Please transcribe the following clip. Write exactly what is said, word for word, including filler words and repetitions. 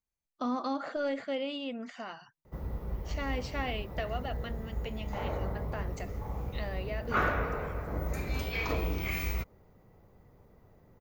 อ๋ออ๋อเคยเคยได้ยินค่ะใช่ใช่แต่ว่าแบบมันมันเป็นยังไงคะมันต่างจากเอ่อหญ้าอื่นยังไง